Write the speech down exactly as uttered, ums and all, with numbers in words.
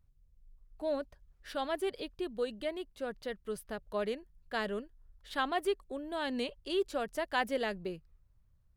Comte সমাজের একটি বৈজ্ঞানিক চর্চার প্রস্তাব করেন কারণ সামাজিক উন্নয়নে এই চর্চা কাজে লাগবে।